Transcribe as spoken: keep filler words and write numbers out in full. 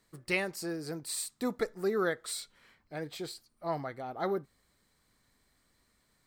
dances and stupid lyrics. And it's just, oh my God, I would,